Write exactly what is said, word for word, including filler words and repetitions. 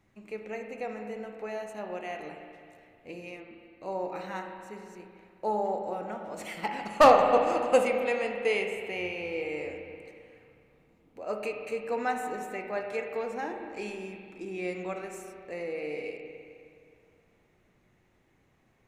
en que prácticamente no puedas saborearla. Eh, o, ajá, sí, sí, sí. O, o no, o sea, o, o simplemente, este, o que, que comas este, cualquier cosa y, y engordes, eh,